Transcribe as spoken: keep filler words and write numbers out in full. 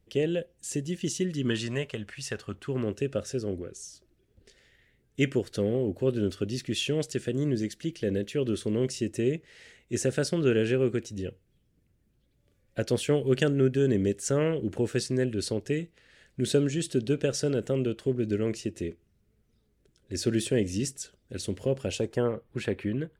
qu'elle, c'est difficile d'imaginer qu'elle puisse être tourmentée par ces angoisses. Et pourtant, au cours de notre discussion, Stéphanie nous explique la nature de son anxiété et sa façon de la gérer au quotidien. Attention, aucun de nous deux n'est médecin ou professionnel de santé, nous sommes juste deux personnes atteintes de troubles de l'anxiété. Les solutions existent, elles sont propres à chacun ou chacune,